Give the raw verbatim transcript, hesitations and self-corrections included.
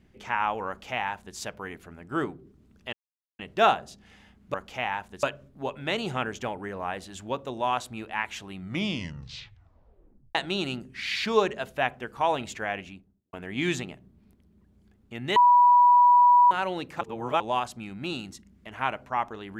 a cow or a calf that's separated from the group, and it does. But a calf that's, but what many hunters don't realize is what the lost mute actually means. That meaning should affect their calling strategy when they're using it. In this, not only cover what lost mute means and how to properly read